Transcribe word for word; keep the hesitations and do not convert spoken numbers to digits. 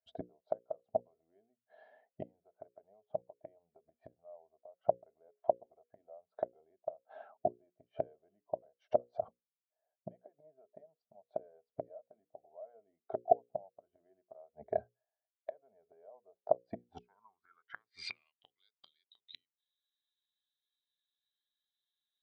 števil C, kar smo doživeli, in zakrepenilcem potem, da bi si znal za takšen pregled fotografij lanskega leta vzeti še veliko več časa. Nekaj dni zatem smo se s prijatelji pogovarjali, kako smo preživeli praznike. Eden je dejal, da sta si z ženo vzela čas za pogled na leto, ki